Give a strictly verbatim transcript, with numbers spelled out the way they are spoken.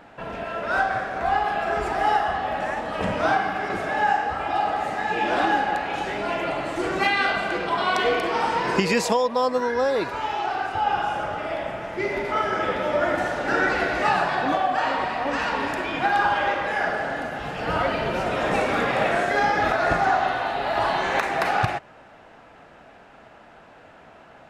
He's just holding on to the leg.